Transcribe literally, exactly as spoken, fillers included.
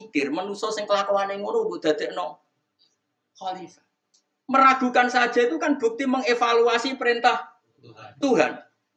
mikir manusa sing kelakuane ngono mbok dadekno khalifah. Meragukan saja itu kan bukti mengevaluasi perintah Tuhan. Tuhan.